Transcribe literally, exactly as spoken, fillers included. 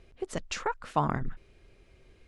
It's a truck farm.